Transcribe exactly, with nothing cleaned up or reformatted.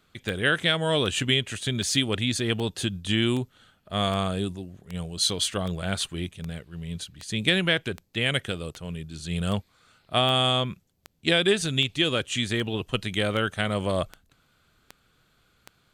That Eric Almirola, it should be interesting to see what he's able to do. Uh, you know, was so strong last week, and that remains to be seen. Getting back to Danica, though, Tony DeZeno, um, yeah, it is a neat deal that she's able to put together kind of a